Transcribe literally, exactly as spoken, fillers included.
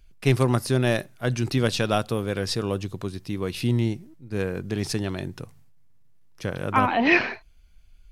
Che informazione aggiuntiva ci ha dato avere il sierologico positivo ai fini de- dell'insegnamento? Cioè, ah, eh.